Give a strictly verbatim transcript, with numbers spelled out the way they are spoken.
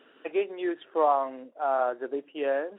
I get news from uh, the V P N.